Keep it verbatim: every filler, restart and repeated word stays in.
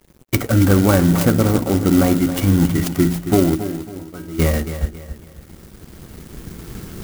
It underwent several other major changes to its board over the years.